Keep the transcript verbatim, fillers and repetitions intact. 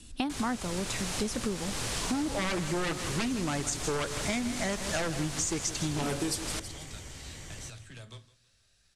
Aunt Martha looked her disapproval. Who are your green lights for N F L Week sixteen?